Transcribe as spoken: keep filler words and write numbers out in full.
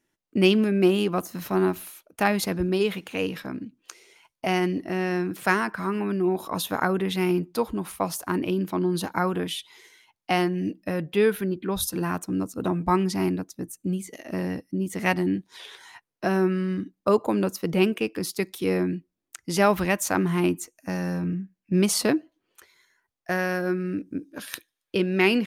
nemen we mee wat we vanaf thuis hebben meegekregen. En uh, vaak hangen we nog, als we ouder zijn, toch nog vast aan een van onze ouders. En uh, durven niet los te laten, omdat we dan bang zijn dat we het niet, uh, niet redden. Um, ook omdat we, denk ik, een stukje zelfredzaamheid um, missen. Um, in mijn